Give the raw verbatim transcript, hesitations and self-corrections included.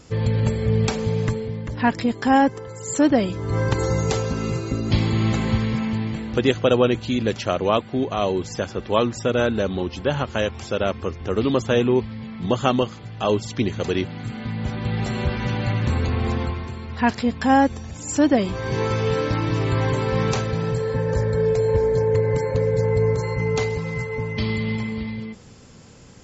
حقیقت څه دی؟ په دې خبرونه کې له چارواکو او سیاستوالو سره له موجوده حقایقو سره پر تړلو مسایلو مخامخ او سپینې خبرې. حقیقت څه دی؟